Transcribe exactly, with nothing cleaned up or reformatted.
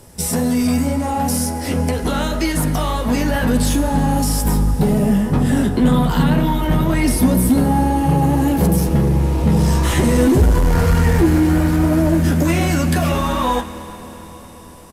Leading us, and love is all we'll ever trust. Yeah, no, I don't wanna waste what's left. And on we'll go.